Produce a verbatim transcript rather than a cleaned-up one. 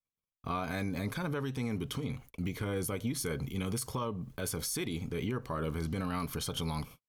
uh, and, and kind of everything in between. Because like you said, you know, this club, S F City, that you're a part of, has been around for such a long